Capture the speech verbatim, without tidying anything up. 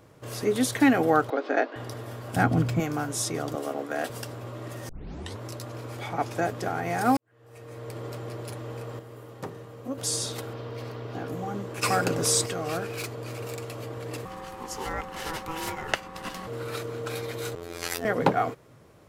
So you just kind of work with it. That one came unsealed a little bit. Pop that die out. Whoops. That one part of the star. There we go.